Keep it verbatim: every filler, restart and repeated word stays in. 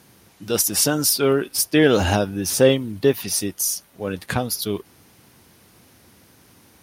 Does the sensor still have the same deficits when it comes to